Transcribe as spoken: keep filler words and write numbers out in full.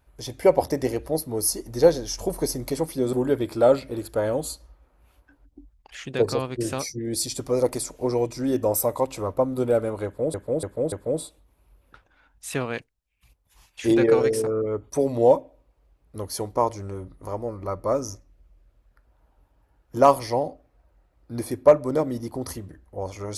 J'ai pu apporter des réponses moi aussi. Déjà, je je trouve que c'est une question philosophique avec l'âge et l'expérience. Je suis d'accord C'est-à-dire avec que ça. tu, si je te pose la question aujourd'hui et dans cinq ans, tu vas pas me donner la même réponse. Réponse, réponse, réponse. C'est vrai. Je suis Et d'accord avec ça. euh, pour moi, donc si on part d'une vraiment de la base, l'argent ne fait pas le bonheur, mais il y contribue. Bon, je